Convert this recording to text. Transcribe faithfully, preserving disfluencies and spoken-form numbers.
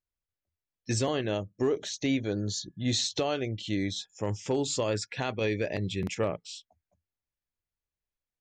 Designer Brooks Stevens used styling cues from full-size cab-over engine trucks.